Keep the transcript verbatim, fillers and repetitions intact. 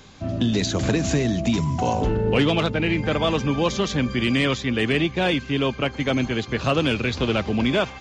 Les ofrece el tiempo. Hoy vamos a tener intervalos nubosos en Pirineos y en la Ibérica y cielo prácticamente despejado en el resto de la comunidad.